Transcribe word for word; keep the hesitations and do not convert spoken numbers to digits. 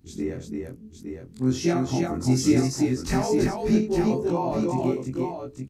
The, the, the, the Shout Conference, he says, tell the people of God to get to God.